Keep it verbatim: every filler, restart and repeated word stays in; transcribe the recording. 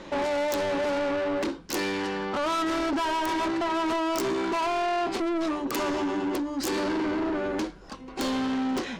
On the back of a roller coaster,